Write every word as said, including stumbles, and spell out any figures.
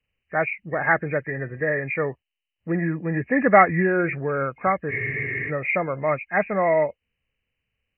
That's what happens at the end of the day. And so when you when you think about years where crawfish, you know, summer months, ethanol